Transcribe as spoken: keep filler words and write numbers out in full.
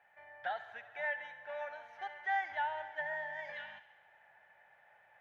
दस केड़ी कोल सुच्चे यार दे